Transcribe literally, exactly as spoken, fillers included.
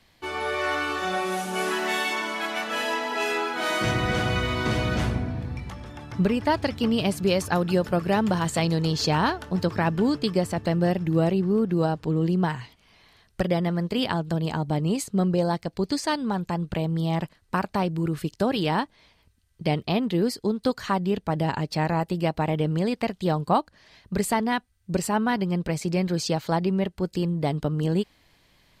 Berita terkini S B S Audio Program Bahasa Indonesia untuk Rabu tiga September dua ribu dua puluh lima. Perdana Menteri Anthony Albanese membela keputusan mantan Premier Partai Buruh Victoria dan Andrews untuk hadir pada acara tiga parade militer Tiongkok bersama, bersama dengan Presiden Rusia Vladimir Putin dan pemilik